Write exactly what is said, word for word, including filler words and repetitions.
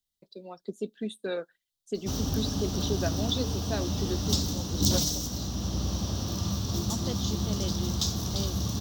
Exactement. Est-ce que c'est plus, heu, c'est du coup plus quelque chose à manger, c'est ça? Ou tu le fais sous forme de boisson? En fait, je fais les deux. Et